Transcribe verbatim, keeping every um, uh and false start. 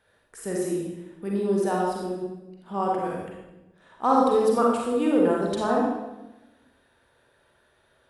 says he, when he was out on the hard road. I'll do as much for you another time.